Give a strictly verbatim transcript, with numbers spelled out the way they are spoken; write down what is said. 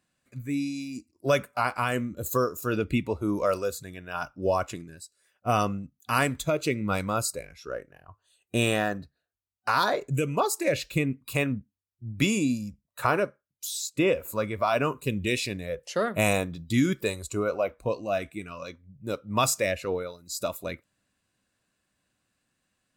the like I, I'm for for the people who are listening and not watching this, um, I'm touching my mustache right now, and I the mustache can can be kind of stiff. Like if I don't condition it, sure, and do things to it, like put like you know like the mustache oil and stuff like.